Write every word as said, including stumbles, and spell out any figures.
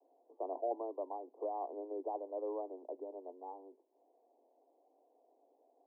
on a home run by Mike Trout, and then they got another run in, again in the ninth.